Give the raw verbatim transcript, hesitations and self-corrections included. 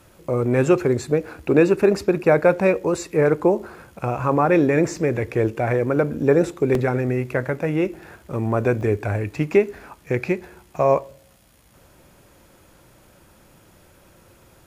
नेजोफेरिंक्स में, तो नेजोफेरिंक्स फिर क्या करता है, उस एयर को आ, हमारे लेरिंक्स में धकेलता है, मतलब लेरिंक्स को ले जाने में क्या करता है, ये आ, मदद देता है। ठीक है, देखिए